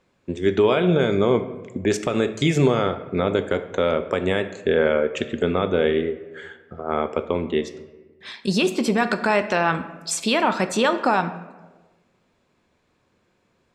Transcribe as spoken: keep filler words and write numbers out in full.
Индивидуальное, но без фанатизма. Надо как-то понять, что тебе надо, и а, потом действовать. Есть у тебя какая-то сфера, хотелка,